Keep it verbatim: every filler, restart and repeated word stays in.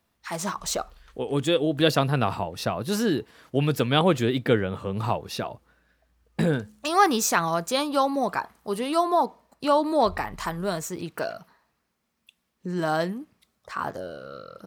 还是好笑？我我觉得我比较想探讨好笑，就是我们怎么样会觉得一个人很好笑？因为你想哦，今天幽默感，我觉得幽默幽默感谈论的是一个人他的